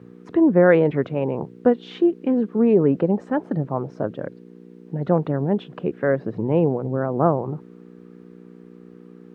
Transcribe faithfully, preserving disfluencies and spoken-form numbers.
It's been very entertaining, but she is really getting sensitive on the subject, and I don't dare mention Kate Ferris's name when we're alone.